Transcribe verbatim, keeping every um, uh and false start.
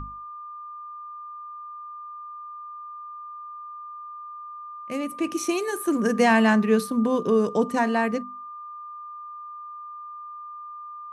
Evet, peki şeyi nasıl değerlendiriyorsun bu e, otellerde